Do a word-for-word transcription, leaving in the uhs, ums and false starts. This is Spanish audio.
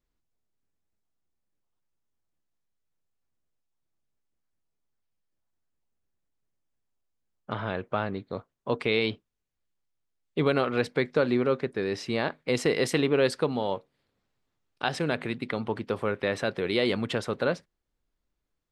Ajá, el pánico. Ok. Y bueno, respecto al libro que te decía, ese, ese libro es como, hace una crítica un poquito fuerte a esa teoría y a muchas otras.